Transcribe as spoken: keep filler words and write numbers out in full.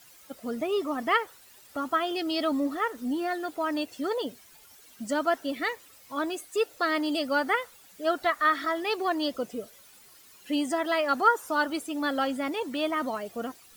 खोल्दै गर्दा तपाईँले मेरो मुहार निहाल्नु पर्ने थियो नि। जब त्यहाँ अनिश्चित पानीले गर्दा एउटा आहाल नै बनिएको थियो। फ्रिजरलाई अब सर्भिसिङमा लैजाने बेला भएको र